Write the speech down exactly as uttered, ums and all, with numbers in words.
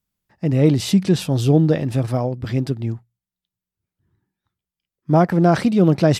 En de hele cyclus van zonde en verval begint opnieuw. Maken we na Gideon een klein